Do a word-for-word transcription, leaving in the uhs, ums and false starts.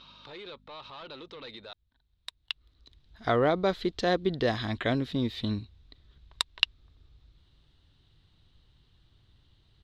ಭೈರಪ್ಪ ಹಾಡಲು ತೊಡಗಿದ. Awuraba fitaa bi da hankra no finfin.